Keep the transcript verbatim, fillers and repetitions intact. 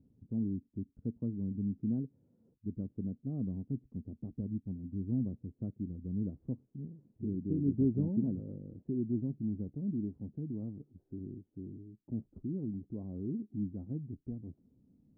où c'était très proche dans les demi-finales, de perdre ce match-là, bah en fait, quand tu n'as pas perdu pendant deux ans, bah c'est ça qui leur a donné la force. De, de, c'est, les de deux ans, euh, c'est les deux ans qui nous attendent, où les Français doivent se, se construire une histoire à eux, où ils arrêtent de perdre